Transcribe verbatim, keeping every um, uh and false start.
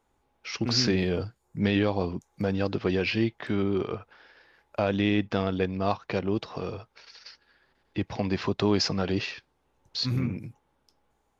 Je trouve que Mhm. c'est euh, une meilleure euh, manière de voyager que euh, aller d'un landmark à l'autre euh, et prendre des photos et s'en aller. C'est Mhm. une-